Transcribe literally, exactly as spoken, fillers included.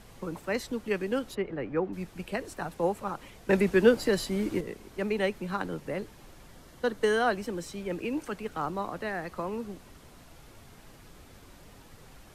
på en frisk. Nu bliver vi nødt til, eller jo, vi, vi kan starte forfra, men vi bliver nødt til at sige, øh, jeg mener ikke, vi har noget valg. Så er det bedre ligesom at sige, jamen inden for de rammer, og der er kongehuset